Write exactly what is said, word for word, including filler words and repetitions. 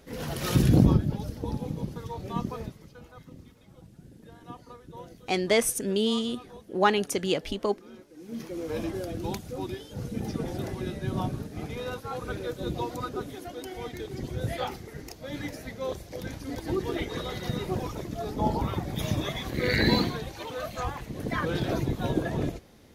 And this, me wanting to be a people